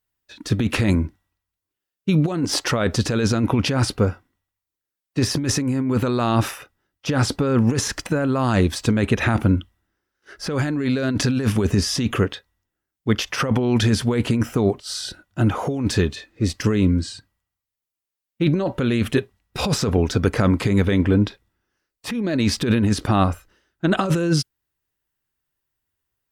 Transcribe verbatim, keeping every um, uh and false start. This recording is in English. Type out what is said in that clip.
to be king. He once tried to tell his uncle Jasper. Dismissing him with a laugh, Jasper risked their lives to make it happen. So Henry learned to live with his secret, which troubled his waking thoughts and haunted his dreams. He'd not believed it possible to become King of England. Too many stood in his path, and others